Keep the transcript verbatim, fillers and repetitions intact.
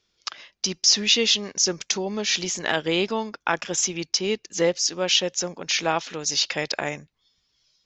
Die psychischen Symptome schließen Erregung, Aggressivität, Selbstüberschätzung und Schlaflosigkeit ein.